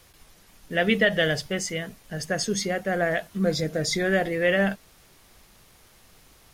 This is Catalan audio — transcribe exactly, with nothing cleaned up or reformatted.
L'hàbitat de l'espècie està associat a la vegetació de ribera.